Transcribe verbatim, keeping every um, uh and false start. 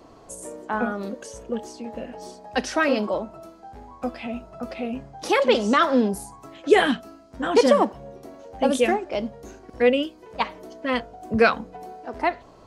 Um, oh, let's, let's do this. A triangle. Okay, okay. Camping, Just... mountains. Yeah, mountain. Good job. That Thank was you. very good. Ready? Yeah. Set, go. Okay.